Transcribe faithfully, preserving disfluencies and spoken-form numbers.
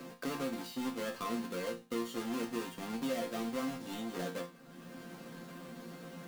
哥德里希和唐伍德都是乐队从第二张专辑以来的